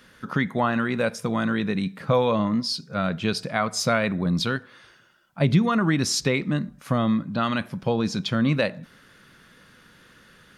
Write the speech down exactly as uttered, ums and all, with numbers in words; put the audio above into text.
Creek Winery, that's the winery that he co-owns uh, just outside Windsor. I do want to read a statement from Dominic Fapoli's attorney that